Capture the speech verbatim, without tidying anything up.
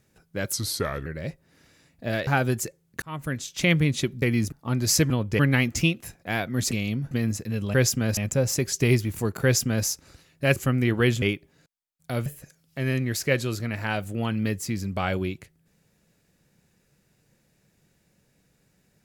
That's a Saturday. Uh, have its conference championship days on December nineteenth at Mercy Game. Men's in Atlanta. Christmas, Santa, six days before Christmas. That's from the original date of, and then your schedule is going to have one midseason bye week.